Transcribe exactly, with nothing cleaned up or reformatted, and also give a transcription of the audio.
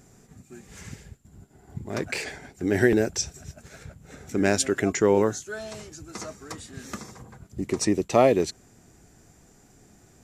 Mike, the marionette, the master controller. You can see the tide is